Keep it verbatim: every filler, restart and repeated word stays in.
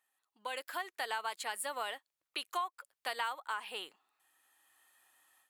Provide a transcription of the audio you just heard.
बडखल तलावाच्या जवळ पिकॉक तलाव आहे.